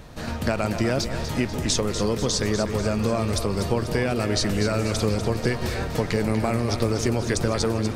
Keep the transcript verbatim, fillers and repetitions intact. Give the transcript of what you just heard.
Garantías y, y sobre todo pues seguir apoyando a nuestro deporte, a la visibilidad de nuestro deporte, porque nosotros decimos que este va a ser un,